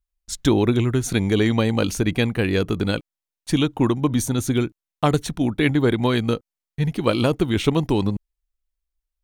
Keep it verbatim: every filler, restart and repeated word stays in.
സ്റ്റോറുകളുടെ ശൃംഖലയുമായി മത്സരിക്കാൻ കഴിയാത്തതിനാൽ ചില കുടുംബ ബിസിനസുകൾ അടച്ചുപൂട്ടേണ്ടി വരുമോ എന്ന് എനിക്ക് വല്ലാത്ത വിഷമം തോന്നുന്നു.